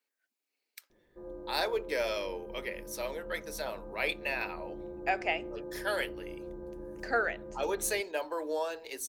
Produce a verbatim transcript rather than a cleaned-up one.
I would go okay, so I'm gonna break this down right now, Okay. like currently. Current. I would say number one is